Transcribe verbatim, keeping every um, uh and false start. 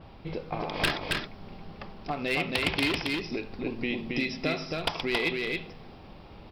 Uh, a name, a name is, is would be distance create